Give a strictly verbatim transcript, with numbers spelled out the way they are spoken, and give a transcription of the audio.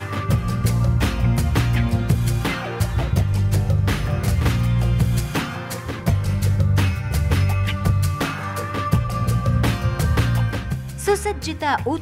ಸುಸಜ್ಜಿತ